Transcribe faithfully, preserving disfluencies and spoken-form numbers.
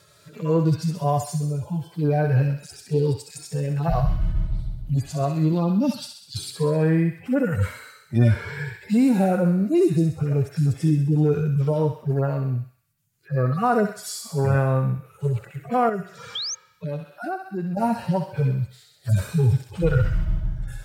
oh, this is awesome, and hopefully I'd have the skills to stand out. You saw Elon Musk destroy Twitter. Yeah. He had amazing products he developed around aeronautics, around electric cars, but that did not help him with Twitter.